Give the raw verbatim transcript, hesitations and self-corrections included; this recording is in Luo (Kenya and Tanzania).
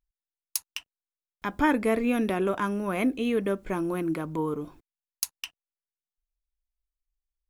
apar gariyo ndalo ang'wen iyudo prang'wen gaboro.